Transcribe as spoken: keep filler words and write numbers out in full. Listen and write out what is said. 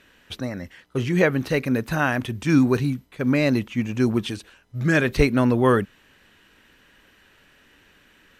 understanding, because you haven't taken the time to do what he commanded you to do, which is meditating on the word.